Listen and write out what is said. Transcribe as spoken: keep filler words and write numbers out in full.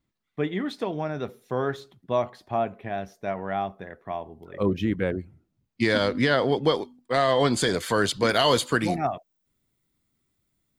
But you were still one of the first Bucks podcasts that were out there, probably. O G, baby. Yeah, yeah. Well, well I wouldn't say the first, but I was pretty. Wow.